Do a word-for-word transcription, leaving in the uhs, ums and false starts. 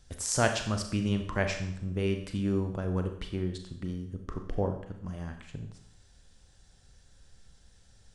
Yet such must be the impression conveyed to you by what appears to be the purport of my actions.